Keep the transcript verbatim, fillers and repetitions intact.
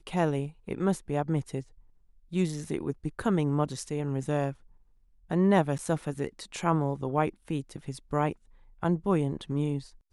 Kelly, it must be admitted, uses it with becoming modesty and reserve, and never suffers it to trammel the white feet of his bright and buoyant muse.